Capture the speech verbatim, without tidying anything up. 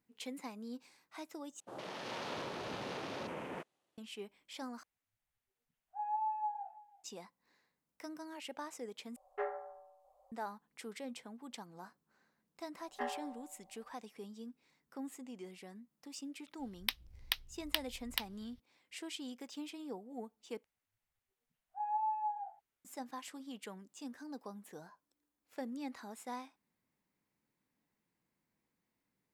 陈彩妮还作为天使上了姐，刚刚二十八岁的陈到主任乘务长了，但他提升如此之快的原因，公司里的人都心知肚明。现在的陈彩妮说是一个天生有物，也散发出一种健康的光泽，粉面桃腮。